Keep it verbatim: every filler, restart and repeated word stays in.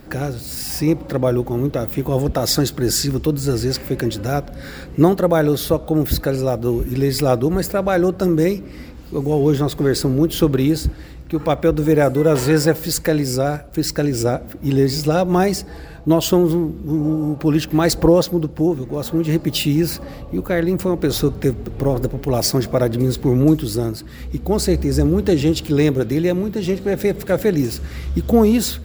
Casa sempre trabalhou com muito afinco, com uma votação expressiva todas as vezes que foi candidato. Não trabalhou só como fiscalizador e legislador, mas trabalhou também, igual hoje nós conversamos muito sobre isso, que o papel do vereador às vezes é fiscalizar, fiscalizar e legislar, mas nós somos um, um, um político mais próximo do povo, eu gosto muito de repetir isso, e o Carlinhos foi uma pessoa que esteve próximo da população de Pará de Minas por muitos anos, e com certeza é muita gente que lembra dele e é muita gente que vai ficar feliz. E com isso,